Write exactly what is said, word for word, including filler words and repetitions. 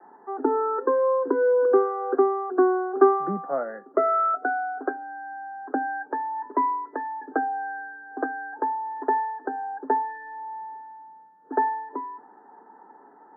B part.